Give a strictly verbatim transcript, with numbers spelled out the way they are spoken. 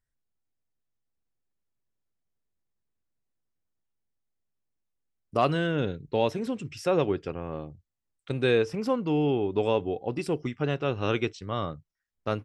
나는 너가 생선 좀 비싸다고 했잖아. 근데 생선도 너가 뭐 어디서 구입하냐에 따라 다르겠지만 난